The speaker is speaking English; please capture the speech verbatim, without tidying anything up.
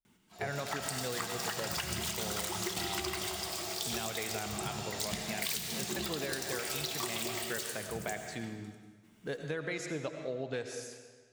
I don't know if you're familiar with the Dead Sea Scrolls. Nowadays, I'm, I'm a little rusty on it. Essentially, there, there are ancient manuscripts that go back to... They're basically the oldest